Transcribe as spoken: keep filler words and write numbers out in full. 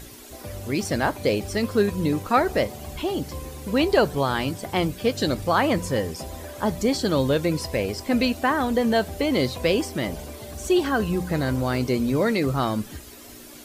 Recent updates include new carpet, paint, window blinds, and kitchen appliances. Additional living space can be found in the finished basement. See how you can unwind in your new home